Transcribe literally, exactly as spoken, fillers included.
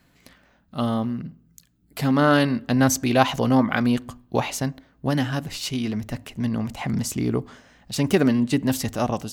كمان الناس بيلاحظوا نوم عميق وأحسن، وأنا هذا الشيء اللي متأكد منه ومتحمس ليه، عشان كذا من جد نفسي أتعرض